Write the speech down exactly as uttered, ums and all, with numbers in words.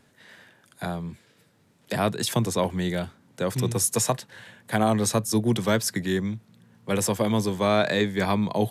Ähm, ja, ich fand das auch mega, der Auftritt. Mhm. Das, das hat, keine Ahnung, das hat so gute Vibes gegeben, weil das auf einmal so war, ey, wir haben auch